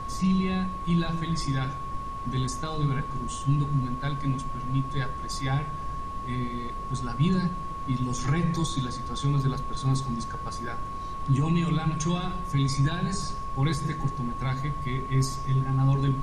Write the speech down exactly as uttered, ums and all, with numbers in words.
Cilia y la felicidad del estado de Veracruz, un documental que nos permite apreciar eh, pues la vida y los retos y las situaciones de las personas con discapacidad. Yoni Olam Ochoa, felicidades por este cortometraje que es el ganador del